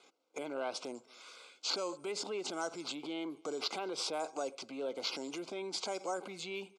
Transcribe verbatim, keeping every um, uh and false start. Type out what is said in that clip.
Interesting. So basically it's an R P G game, but it's kind of set like to be like a Stranger Things type R P G.